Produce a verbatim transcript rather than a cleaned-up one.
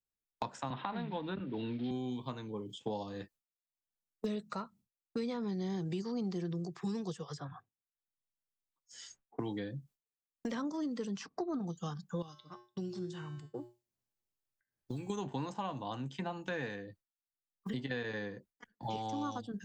막상 하는 음. 거는 농구 하는 걸 좋아해. 왜일까? 왜냐면은 미국인들은 농구 보는 거 좋아하잖아. 그러게. 근데 한국인들은 축구 보는 거 좋아, 좋아하더라? 농구는 잘 안 보고? 농구도 보는 사람 많긴 한데 그래? 이게 어... 대중화가 좀